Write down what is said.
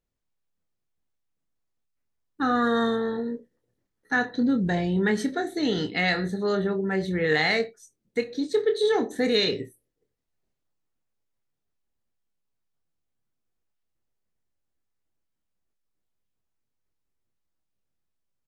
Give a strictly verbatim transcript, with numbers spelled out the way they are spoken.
Ah, tá tudo bem. Mas, tipo assim, é, você falou jogo mais relax. Te- Que tipo de jogo seria esse?